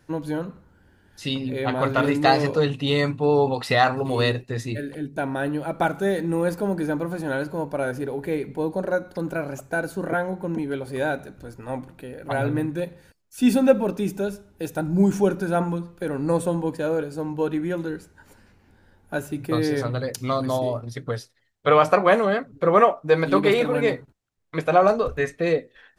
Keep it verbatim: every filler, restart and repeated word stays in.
una opción. Sí, Eh, a más cortar distancia todo viendo el tiempo, boxearlo, sí, moverte, sí. el, el tamaño. Aparte, no es como que sean profesionales como para decir, ok, puedo contra- contrarrestar su rango con mi velocidad. Pues no, porque Ajá. realmente sí son deportistas, están muy fuertes ambos, pero no son boxeadores, son bodybuilders. Así Entonces, que, ándale, no, pues no, sí, sí, pues. Pero va a estar bueno, ¿eh? Pero bueno, de- me sí, tengo va a que ir estar bueno. porque me están hablando de este.